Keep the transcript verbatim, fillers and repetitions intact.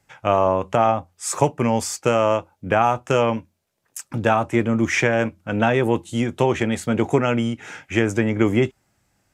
ta schopnost dát dát jednoduše najevo to, že nejsme dokonalí, že je zde někdo větší,